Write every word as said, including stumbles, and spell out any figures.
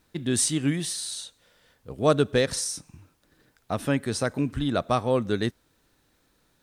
de Cyrus, roi de Perse, afin que s'accomplît la parole de l'Éternel